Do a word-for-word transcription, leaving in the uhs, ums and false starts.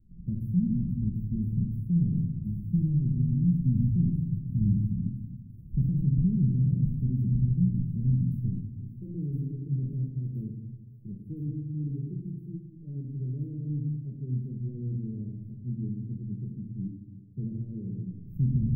but some experts feel control as sea level rise in the face of climate change. Professor Peter Doyle studied the pattern of Oregon State. Similarly, in the ballpark of you know, forty, forty to fifty feet um, to the low end, upwards of well over one hundred, one hundred fifty feet for the higher end.